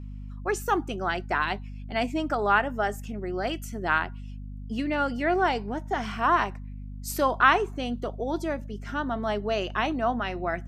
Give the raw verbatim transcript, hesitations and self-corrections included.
or something like that. And I think a lot of us can relate to that. You know, you're like, what the heck? So I think the older I've become, I'm like, wait, I know my worth.